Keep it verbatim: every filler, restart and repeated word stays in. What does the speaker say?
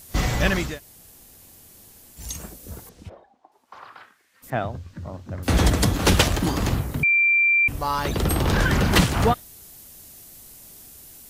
Enemy dead. Hell. Oh, never mind. My God.